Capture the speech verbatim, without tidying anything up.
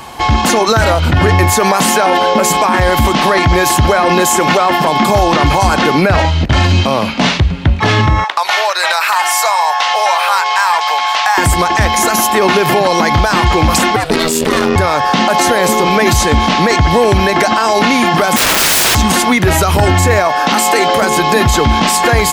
So letter written to myself, aspiring for greatness, wellness, and wealth. I'm cold, I'm hard to melt. Uh. I'm more than a hot song or a hot album. Ask my ex, I still live on like Malcolm. I spit it done, a transformation. Make room, nigga, I don't need rest. You sweet as a hotel, I stay presidential. Stains